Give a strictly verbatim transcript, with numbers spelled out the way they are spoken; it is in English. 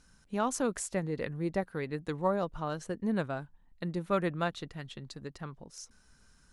He also extended and redecorated the royal palace at Nineveh and devoted much attention to the temples.